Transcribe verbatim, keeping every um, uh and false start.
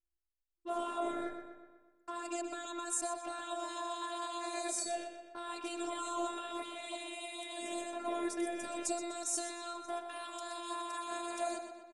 I can buy myself flowers. I can hold my hand. Or still talk to myself for hours.